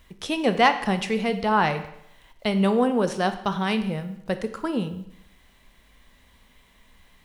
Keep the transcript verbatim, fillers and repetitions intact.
The king of that country had died, and no one was left behind him but the queen.